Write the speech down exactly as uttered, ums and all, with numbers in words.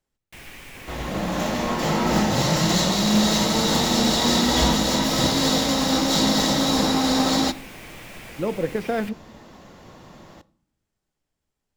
No, pero es que sabes,